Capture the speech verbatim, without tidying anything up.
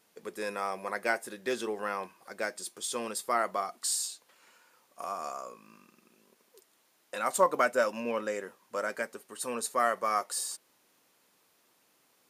But then um, when I got to the digital realm, I got this PreSonus Firebox. Um, and I'll talk about that more later. But I got the PreSonus Firebox.